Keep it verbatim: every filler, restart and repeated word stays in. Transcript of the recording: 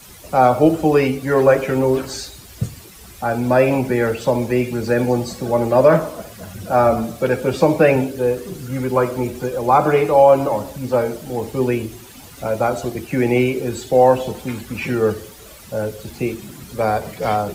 Uh, hopefully your lecture notes and mine bear some vague resemblance to one another. Um, but if there's something that you would like me to elaborate on or tease out more fully, uh, that's what the Q and A is for, so please be sure uh, to take that uh,